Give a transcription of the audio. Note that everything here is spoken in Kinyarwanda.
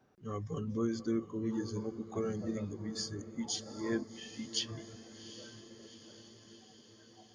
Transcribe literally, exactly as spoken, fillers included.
na Urban Boys dore ko bigeze no gukorana indirimbo bise ‘H D M D J’.